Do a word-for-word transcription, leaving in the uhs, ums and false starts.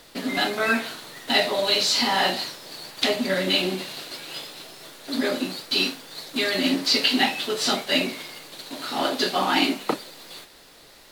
Remember, I've always had a yearning, a really deep yearning to connect with something, we'll call it divine.